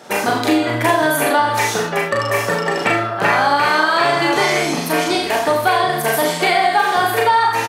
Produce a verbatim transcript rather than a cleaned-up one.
Mam kilka razy marsz, a gdy mi coś nie gra, to walca zaśpiewam raz, dwa.